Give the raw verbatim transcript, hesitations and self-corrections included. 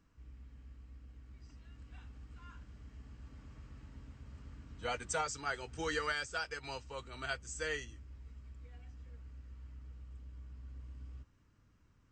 Drop the top, somebody gonna pull your ass out that motherfucker. I'm gonna have to save you.